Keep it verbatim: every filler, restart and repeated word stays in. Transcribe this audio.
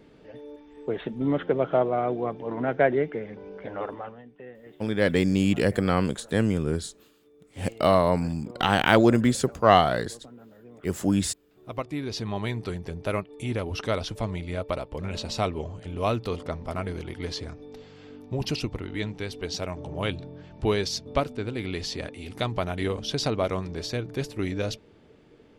Pues vimos que bajaba agua por una calle que, que normalmente... Only that they need economic stimulus. Um, I, I wouldn't be surprised if we... A partir de ese momento intentaron ir a buscar a su familia para ponerse a salvo en lo alto del campanario de la iglesia. Muchos supervivientes pensaron como él, pues parte de la iglesia y el campanario se salvaron de ser destruidas